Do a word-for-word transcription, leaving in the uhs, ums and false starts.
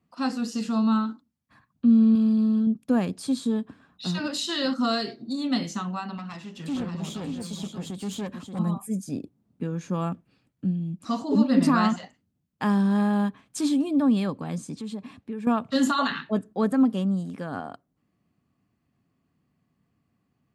快速吸收吗？嗯，对，其实，呃是是和医美相关的吗？还是只其是还是普实不是，其实不是，就是我们哦。自己，比如说，嗯，和护我肤品们平常没关系。呃，其实运动也有关系，就是比如说蒸桑拿。我我我这么给你一个